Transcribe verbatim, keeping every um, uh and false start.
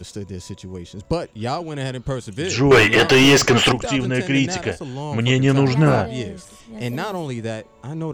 Джой, это и есть конструктивная критика. Мне не нужна.